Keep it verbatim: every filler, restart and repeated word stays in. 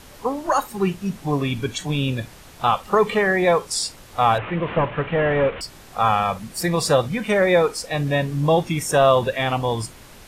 roughly equally between uh, prokaryotes, uh, single-celled prokaryotes, uh, single-celled eukaryotes, and then multi-celled animals